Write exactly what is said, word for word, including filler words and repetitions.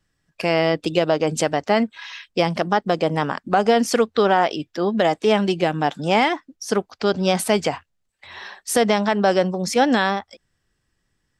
Ketiga bagian jabatan. Yang keempat bagian nama. Bagian struktural itu berarti yang digambarnya strukturnya saja. Sedangkan bagian fungsional